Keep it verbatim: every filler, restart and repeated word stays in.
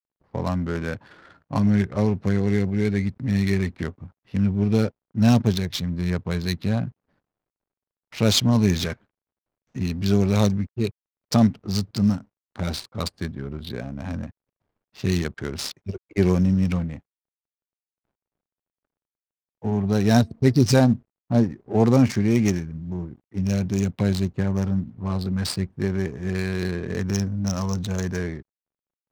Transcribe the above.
falan böyle. Amerika, Avrupa'ya oraya buraya da gitmeye gerek yok. Şimdi burada ne yapacak şimdi yapay zeka? Saçmalayacak. E, biz orada halbuki tam zıttını kast, kastediyoruz yani. Hani şey yapıyoruz. İroni mironi. Orada yani peki sen hay, oradan şuraya gelelim. Bu ileride yapay zekaların bazı meslekleri e, ellerinden alacağıyla